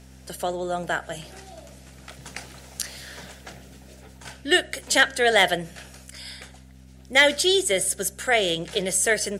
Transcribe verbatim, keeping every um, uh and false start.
to follow along that way. Luke chapter eleven. Now Jesus was praying in a certain